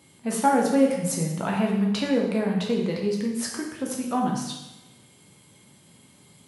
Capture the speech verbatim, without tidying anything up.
As far as we're concerned, I have a material guarantee that he's been scrupulously honest.